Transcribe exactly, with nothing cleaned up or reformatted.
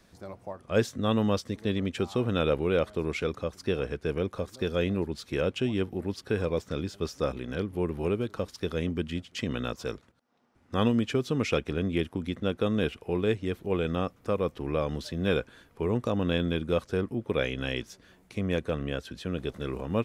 Այս նանոմասնիկների միջոցով հնարավոր է ախտորոշել քաղցկեղը, հետևել քաղցկեղային ուռուցքի աճը եւ ուռուցքը հեռացնելիս վստահ լինել, որ որևէ քաղցկեղային բջիջ չի մնացել։ Նանոմիջոցը մշակել են երկու գիտնականներ՝ Օլեհ եւ Օլենա Տարատուլա ամուսինները, որոնք ԱՄՆ են ներգաղթել Ուկրաինայից։ Քիմիական միացությունը գտնելու համար